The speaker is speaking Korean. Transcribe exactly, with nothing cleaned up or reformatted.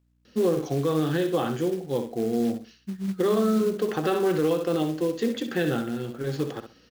건 건강에 해도 안 좋은 것 같고 음. 그런 또 바닷물 들어갔다 나면 또 찝찝해 나는. 그래서 바